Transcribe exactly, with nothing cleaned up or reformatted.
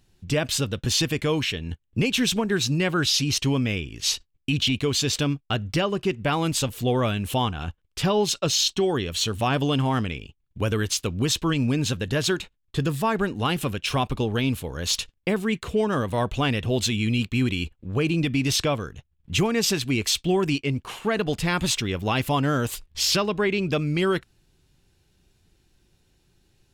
Depths of the Pacific Ocean, nature's wonders never cease to amaze. Each ecosystem, a delicate balance of flora and fauna, tells a story of survival and harmony. Whether it's the whispering winds of the desert to the vibrant life of a tropical rainforest, every corner of our planet holds a unique beauty waiting to be discovered. Join us as we explore the incredible tapestry of life on Earth, celebrating the miracle